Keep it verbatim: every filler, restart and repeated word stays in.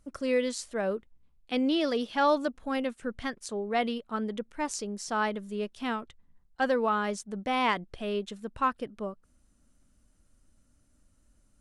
cleared his throat, and Neely held the point of her pencil ready on the depressing side of the account, otherwise the bad page of the pocketbook.